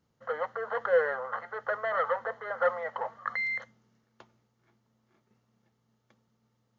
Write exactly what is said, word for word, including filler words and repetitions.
Yo pienso que sí está en la razón. ¿Qué piensa, Mieko?